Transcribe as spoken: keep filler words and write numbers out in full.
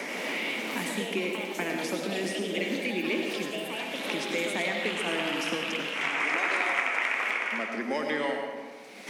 Así que para nosotros es un gran privilegio que ustedes hayan pensado en nosotros. Matrimonio